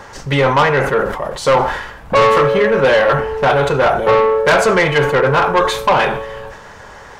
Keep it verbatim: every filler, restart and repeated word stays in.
be a minor third part. So from here to there, that note to that note, that's a major third, and that works fine.